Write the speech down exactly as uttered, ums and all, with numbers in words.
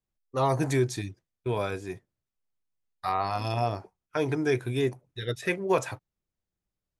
아, 그치, 그치. 그거 와야지. 아, 아니, 근데 그게 약간 체구가 작고